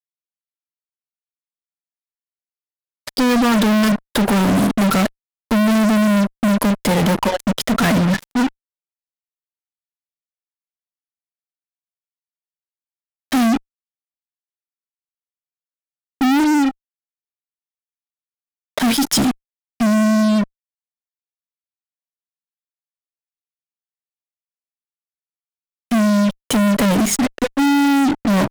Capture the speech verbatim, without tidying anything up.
例えばどんなところになんか思い出に残ってる旅行先とかありますか？はい。うん。タヒチ。うーん。うん。行ってみたいですね。うーん。もう